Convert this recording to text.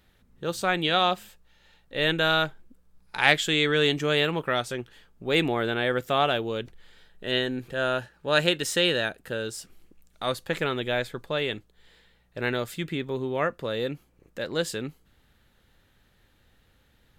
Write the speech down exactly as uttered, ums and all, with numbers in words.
he'll sign you off. And uh, I actually really enjoy Animal Crossing way more than I ever thought I would. And, uh, well, I hate to say that because I was picking on the guys for playing. And I know a few people who aren't playing that listen.